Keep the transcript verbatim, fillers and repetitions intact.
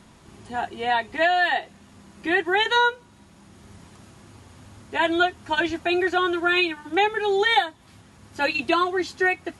Yeah, good. Good rhythm. Doesn't look, close your fingers on the rein. And remember to lift so you don't restrict the